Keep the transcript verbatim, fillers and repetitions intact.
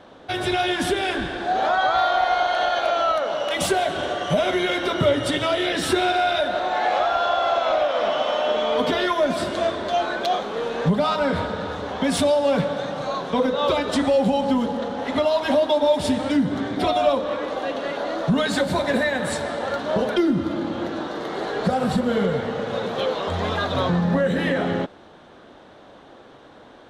Beetje naar je zin! Ik zeg, hebben jullie het een beetje naar je zin? Oké okay, jongens, we gaan er met z'n allen nog een tandje bovenop doen. Ik wil al die handen omhoog zien, nu, kan er ook. Raise your fucking hands, want nu gaat het gebeuren. We're here.